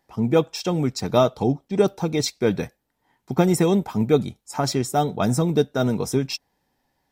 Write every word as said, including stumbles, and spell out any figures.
방벽 추적 물체가 더욱 뚜렷하게 식별돼 북한이 세운 방벽이 사실상 완성됐다는 것을